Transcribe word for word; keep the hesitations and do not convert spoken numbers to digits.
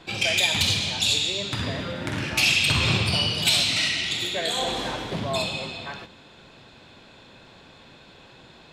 Cái làm Irene sẽ uh, you guys basketball in